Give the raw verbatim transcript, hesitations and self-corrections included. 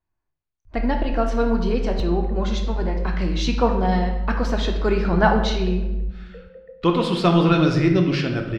Tak napríklad svojmu dieťaťu môžeš povedať, aké je šikovné, ako sa všetko rýchlo naučí. Toto sú samozrejme zjednodušené príklady.